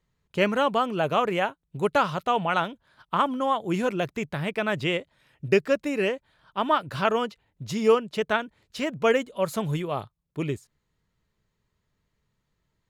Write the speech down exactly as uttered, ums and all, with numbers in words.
Camera ᱵᱟᱝ ᱞᱟᱜᱟᱣ ᱨᱮᱭᱟᱜ ᱜᱚᱴᱟ ᱦᱟᱛᱟᱣ ᱢᱟᱲᱟᱝ ᱟᱢ ᱱᱚᱣᱟ ᱩᱭᱦᱟᱹᱨ ᱞᱟᱹᱠᱛᱤ ᱛᱟᱦᱮᱸ ᱠᱟᱱᱟ ᱡᱮ ᱰᱟᱹᱠᱟᱹᱛᱤ ᱨᱮ ᱟᱢᱟᱜ ᱜᱷᱟᱨᱚᱸᱡᱽ ᱡᱤᱭᱚᱱ ᱪᱮᱛᱟᱱ ᱪᱮᱫ ᱵᱟᱹᱲᱤᱡ ᱚᱨᱥᱚᱝ ᱦᱩᱭᱩᱜᱼᱟ ᱾ (ᱯᱩᱞᱤᱥ)